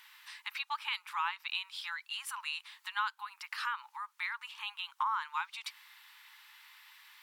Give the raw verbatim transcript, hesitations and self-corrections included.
If people can't drive in here easily, they're not going to come. We're barely hanging on. Why would you... T-